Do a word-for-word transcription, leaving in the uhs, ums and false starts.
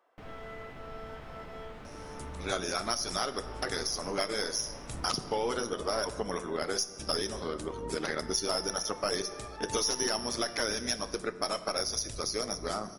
realidad nacional, ¿verdad? Que son lugares más pobres, ¿verdad? Como los lugares citadinos o de, los, de las grandes ciudades de nuestro país. Entonces, digamos, la academia no te prepara para esas situaciones, ¿verdad?